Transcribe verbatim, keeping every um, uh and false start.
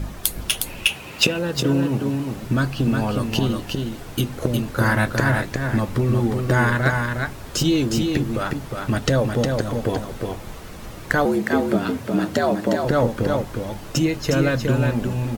Chala dunu maki moloki ikung karatara mapulu tara tie wipipa mateo pok kau wipipa mateo pok tie chala dunu